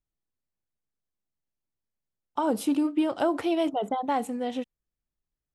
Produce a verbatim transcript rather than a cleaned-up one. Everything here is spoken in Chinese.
哦，去溜冰。哎，我可以问一下加拿大现在是？